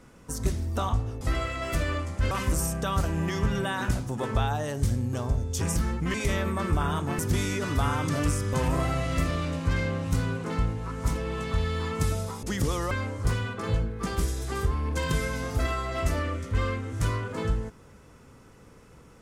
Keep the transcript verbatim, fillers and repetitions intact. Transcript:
It's good thought. Off to start a new life over by Illinois. Just me and my mama, be a mama's boy. We were